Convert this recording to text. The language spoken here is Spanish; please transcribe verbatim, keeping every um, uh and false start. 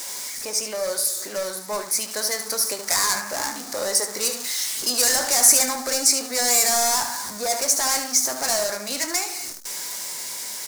que si los, los bolsitos estos que cantan y todo ese trip. Y yo lo que hacía en un principio era, ya que estaba lista para dormirme,